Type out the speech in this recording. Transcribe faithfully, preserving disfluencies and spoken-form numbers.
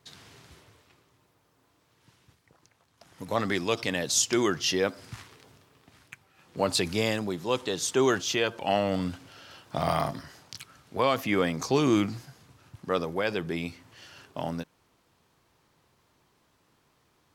We're going to be looking at stewardship. Once again, we've looked at stewardship on, um, well, if you include Brother Weatherby on the